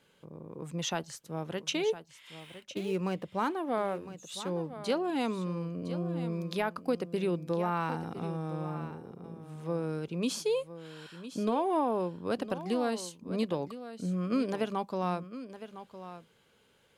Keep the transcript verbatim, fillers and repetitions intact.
вмешательства врачей, вмешательства врачей. И мы это планово, мы это все планово делаем. делаем. Я какой-то период была, какой-то период была в ремиссии, в ремиссии, но это но продлилось это недолго. Продлилось недолго. Наверное, около... Наверное, около